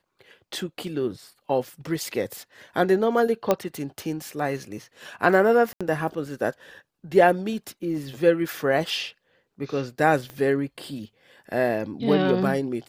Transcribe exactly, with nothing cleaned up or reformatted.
two kilos of briskets, and they normally cut it in thin slices. And another thing that happens is that their meat is very fresh, because that's very key um, when you're Yeah. buying meat.